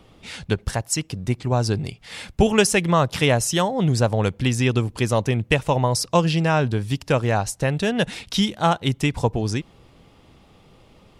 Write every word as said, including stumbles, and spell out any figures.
de pratiques décloisonnées. Pour le segment création, nous avons le plaisir de vous présenter une performance originale de Victoria Stanton qui a été proposée